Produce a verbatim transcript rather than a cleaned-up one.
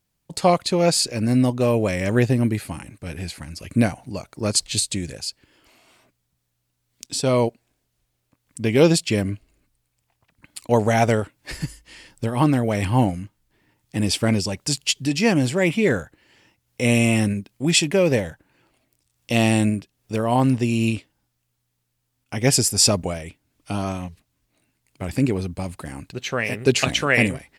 talk to us and then they'll go away. Everything will be fine. But his friend's like, no, look, let's just do this. So they go to this gym, or rather they're on their way home and his friend is like, the gym is right here and we should go there. And they're on the, I guess it's the subway, uh, but I think it was above ground. The train. The train. A train. Anyway,